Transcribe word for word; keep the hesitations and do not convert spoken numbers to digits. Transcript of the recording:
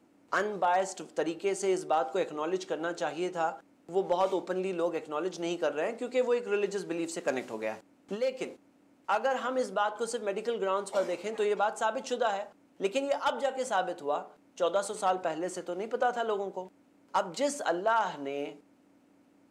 Unbiased तरीके से इस बात को एक्नॉलेज करना चाहिए था, वो बहुत ओपनली लोग एक्नॉलेज नहीं कर रहे हैं क्योंकि वो एक रिलीजियस बिलीफ से कनेक्ट हो गया है। लेकिन अगर हम इस बात को सिर्फ मेडिकल ग्राउंड्स पर देखें तो ये बात साबित शुदा है, लेकिन ये अब जाके साबित हुआ, चौदह सौ साल पहले से तो नहीं पता था लोगों को। अब जिस अल्लाह ने